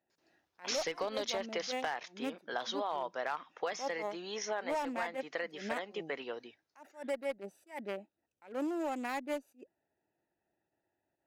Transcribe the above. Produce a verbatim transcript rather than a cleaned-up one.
Secondo certi esperti, la sua opera può essere divisa nei seguenti tre differenti periodi.